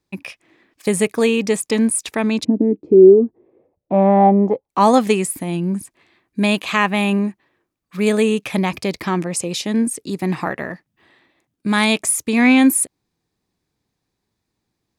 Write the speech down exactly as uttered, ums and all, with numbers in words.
like, physically distanced from each other too. And all of these things make having really connected conversations even harder. My experience